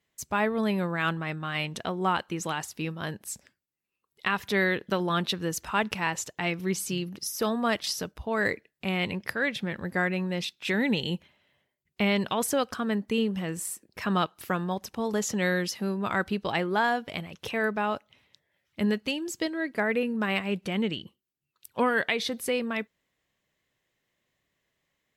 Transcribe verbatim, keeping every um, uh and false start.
spiraling around my mind a lot these last few months. After the launch of this podcast, I've received so much support and encouragement regarding this journey. And also a common theme has come up from multiple listeners whom are people I love and I care about. And the theme's been regarding my identity, or I should say my